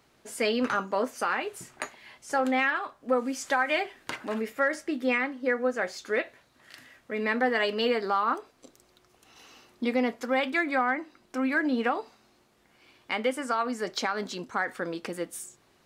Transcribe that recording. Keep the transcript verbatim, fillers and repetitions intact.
Same on both sides. So now where we started, when we first began, here was our strip. Remember that I made it long. You're going to thread your yarn through your needle. And this is always a challenging part for me because it's